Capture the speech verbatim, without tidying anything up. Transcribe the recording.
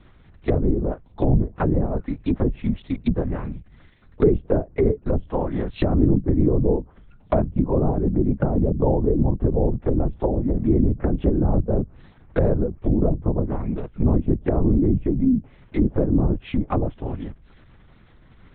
che aveva come alleati i fascisti italiani. Questa è la storia. Siamo in un periodo particolare dell'Italia dove molte volte la storia viene cancellata per pura propaganda. Noi cerchiamo invece di fermarci alla storia.